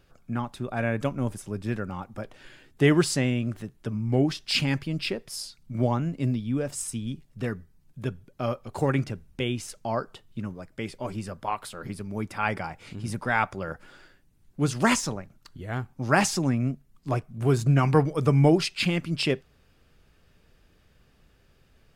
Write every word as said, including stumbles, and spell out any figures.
not too, I don't know if it's legit or not, but they were saying that the most championships won in the U F C, they're the uh, according to base art, you know, like base, oh, he's a boxer, he's a Muay Thai guy, mm-hmm. he's a grappler, was wrestling. Yeah. Wrestling, like, was number one, the most championship